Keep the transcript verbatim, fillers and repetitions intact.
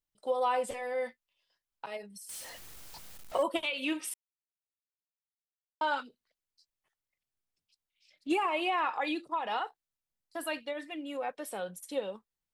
Equalizer. I've okay, you've um yeah, yeah. Are you caught up? Because like there's been new episodes too.